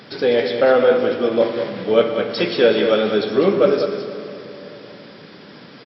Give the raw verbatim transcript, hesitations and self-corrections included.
Interesting experiment which will not work particularly well in this room, but it's